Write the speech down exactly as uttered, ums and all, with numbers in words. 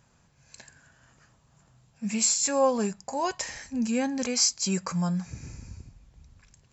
веселый кот генри стикман